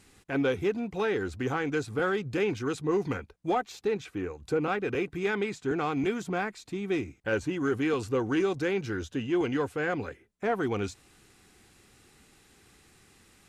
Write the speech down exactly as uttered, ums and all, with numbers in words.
and the hidden players behind this very dangerous movement. Watch Stinchfield tonight at eight p m Eastern on Newsmax T V as he reveals the real dangers to you and your family. Everyone is